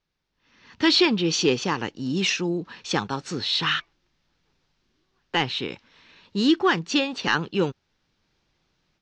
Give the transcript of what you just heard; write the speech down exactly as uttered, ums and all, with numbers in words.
他甚至写下了遗书，想到自杀。但是，一贯坚强用